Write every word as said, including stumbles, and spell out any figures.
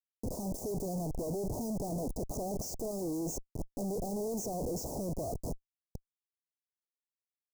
country during a global pandemic to collect stories, and the end result is her book.